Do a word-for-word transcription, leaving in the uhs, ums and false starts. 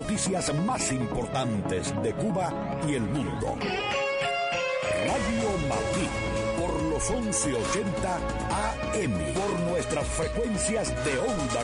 Noticias más importantes de Cuba y el mundo. Radio Martí, por los once ochenta A M, por nuestras frecuencias de onda